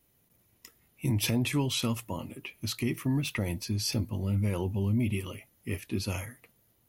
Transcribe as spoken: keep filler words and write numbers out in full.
In sensual self-bondage, escape from restraints is simple and available immediately, if desired.